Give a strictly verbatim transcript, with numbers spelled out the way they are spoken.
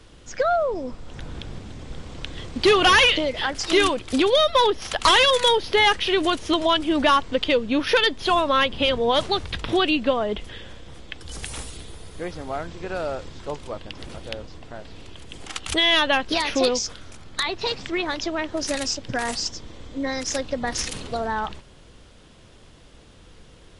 Let's go! Dude, I, dude, I dude, you almost, I almost actually was the one who got the kill. You should have saw my camel. It looked pretty good. Grayson, why don't you get a scope weapon? Okay, a suppressed. Nah, that's yeah, true. It takes, I take three hunting rifles, then a suppressed, and then it's like the best loadout.